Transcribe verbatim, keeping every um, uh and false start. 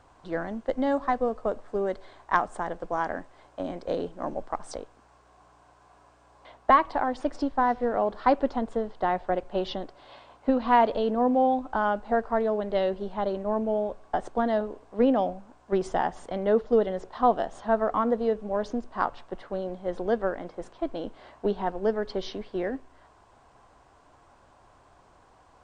urine, but no hypoechoic fluid outside of the bladder, and a normal prostate. Back to our sixty-five-year-old hypotensive diaphoretic patient who had a normal uh, pericardial window. He had a normal uh, splenorenal recess and no fluid in his pelvis. However, on the view of Morison's pouch between his liver and his kidney, we have liver tissue here.